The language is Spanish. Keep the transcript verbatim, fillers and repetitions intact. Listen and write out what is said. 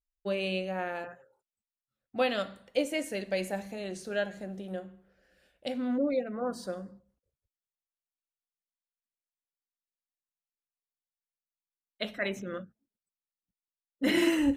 juega. Bueno, es ese el paisaje del sur argentino. Es muy hermoso. Es carísimo.